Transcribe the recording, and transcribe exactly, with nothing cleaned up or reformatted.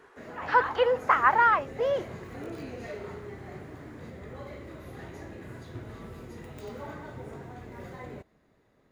เธอกินสาหร่ายสิ